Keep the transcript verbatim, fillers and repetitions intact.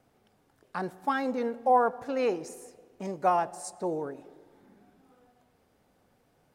and finding our place in God's story.